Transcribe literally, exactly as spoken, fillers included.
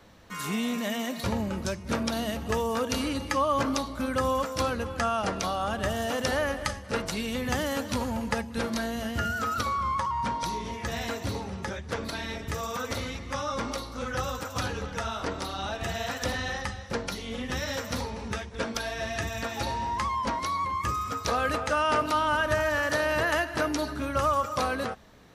झीने घूंघट में गोरी को मुखड़ो पड़का मारे रे, झीने घूंघट में झीने घूंघट में गोरी को मुखड़ो पड़का मारे रे, झीने घूंघट में पड़का मारे रे मुखड़ो पड़